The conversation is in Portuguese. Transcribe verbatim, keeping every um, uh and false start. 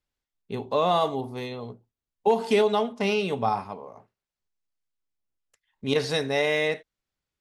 Eu amo ver. Porque eu não tenho barba. Minha genética.